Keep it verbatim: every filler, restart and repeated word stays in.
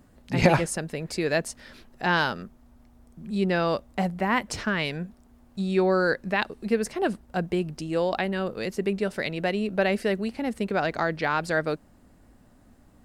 I yeah. think is something too. That's, um, you know, at that time, your that it was kind of a big deal. I know it's a big deal for anybody, but I feel like we kind of think about like our jobs, our voc-